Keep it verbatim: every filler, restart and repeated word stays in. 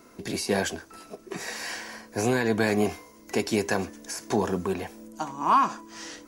Присяжных. Знали бы они, какие там споры были. А,